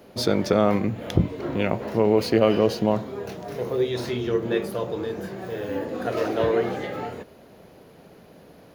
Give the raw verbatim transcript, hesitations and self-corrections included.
And um, you know, we'll, we'll see how it goes tomorrow. And how do you see your next opponent, uh, Conor Norrie?